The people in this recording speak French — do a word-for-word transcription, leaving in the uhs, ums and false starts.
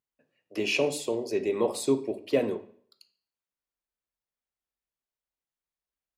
Des chansons et des morceaux pour piano.